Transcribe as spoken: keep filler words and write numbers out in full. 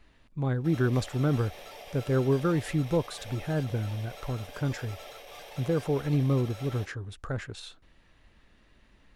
My reader must remember that there were very few books to be had then in that part of the country, and therefore any mode of literature was precious.